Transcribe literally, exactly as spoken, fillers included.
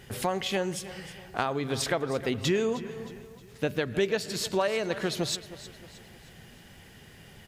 functions. Uh, we've discovered what they do, that their biggest display in the Christmas